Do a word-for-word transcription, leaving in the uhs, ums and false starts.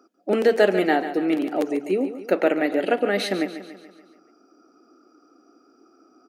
Un determinat domini auditiu que permet el reconeixement.